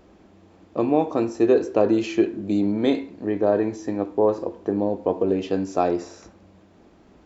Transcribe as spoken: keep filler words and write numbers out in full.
a more considered study should be made regarding Singapore's optimal population size